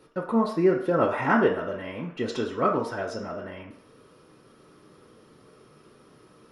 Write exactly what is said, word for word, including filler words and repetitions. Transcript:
Of course, the old fellow had another name, just as Ruggles has another name.